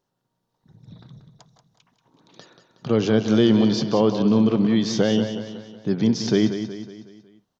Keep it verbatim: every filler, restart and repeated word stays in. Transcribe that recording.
Projeto de Lei Municipal de número mil e cem, de vinte e seis